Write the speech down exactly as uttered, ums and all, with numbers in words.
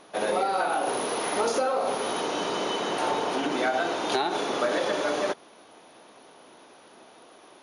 Wah, Master. Hah?